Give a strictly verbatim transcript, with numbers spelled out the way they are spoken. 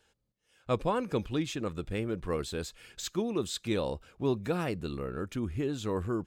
Upon completion of the payment process, School of Skill will guide the learner to his or her